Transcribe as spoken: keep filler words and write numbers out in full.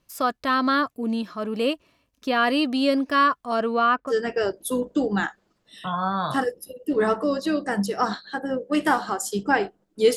सट्टामा उनीहरूले क्यारिबियनका अरवाक 那个猪肚嘛，它的猪肚，然后就感觉啊，它的味道好奇怪。